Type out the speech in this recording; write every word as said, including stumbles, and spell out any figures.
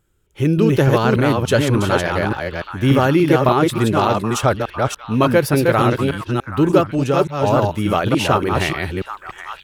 ہندو تہوار میں جشن منایا گیا۔ دیوالی کے پانچ دن بعد چھٹ، مکر سنکرانتی، درگا پوجا اور دیوالی شامل ہیں۔